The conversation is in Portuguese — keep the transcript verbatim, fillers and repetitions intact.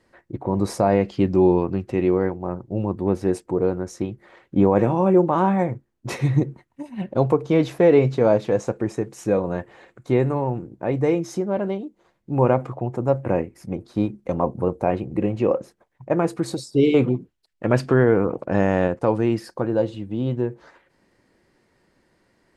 E quando sai aqui do, do interior uma, uma ou duas vezes por ano, assim, e olha, olha o mar! É um pouquinho diferente, eu acho, essa percepção, né? Porque não, a ideia em si não era nem morar por conta da praia, se bem que é uma vantagem grandiosa. É mais por sossego, é mais por, é, talvez, qualidade de vida.